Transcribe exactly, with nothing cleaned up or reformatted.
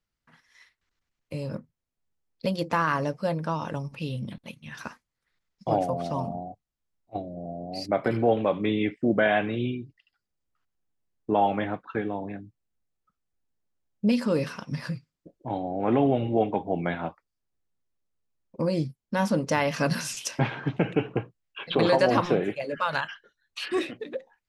เออแบบเล่นกีตาร์แล้วเพื่อนก็ร้องเพลงอะไรอย่างเงี้ยค่ะบอ๋อทโฟกซองอ๋อแบบเป็นวงแบบมีฟูลแบนด์นี่ลองไหมครับเคยลองยังไม่เคยค่ะไม่เคยอ๋อมาร่วมวงวงกับผมไหมครับ อุ้ยน่าสนใจค่ะน่าสนใจ ชวนเข้าวไม่รู้จะงเฉย ทำเสียหรือเปล่านะ